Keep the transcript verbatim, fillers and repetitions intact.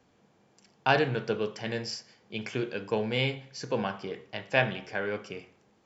other notable tenants include a gourmet supermarket and family karaoke